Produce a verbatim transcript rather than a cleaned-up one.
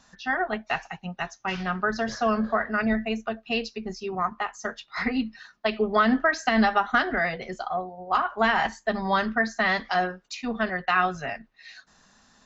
Like that's, I think that's why numbers are so important on your Facebook page, because you want that search party. Like one percent of one hundred is a lot less than one percent of two hundred thousand.